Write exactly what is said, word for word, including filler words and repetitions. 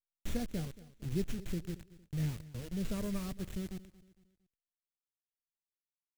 checkout to get your ticket now. Don't miss out on the opportunity.